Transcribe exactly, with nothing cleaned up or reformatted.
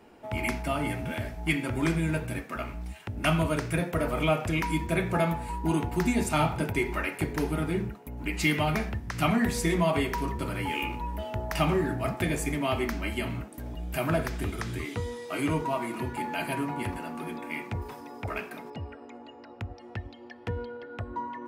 இனித்தாய் என்ற இந்த முழுநீள திரைப்படம் நம்மவர் திரைப்பட வரலாற்றில் இத்திரைப்படம் ஒரு புதிய சகாப்தத்தை படைக்கப் போகிறது. நிச்சயமாக தமிழ் சினிமாவை பொறுத்தவரையில் தமிழ் வர்த்தக சினிமாவின் மையம் தமிழகத்திலிருந்து ஐரோப்பாவை நோக்கி நகரும் என்று நம்புகின்றேன். வணக்கம்.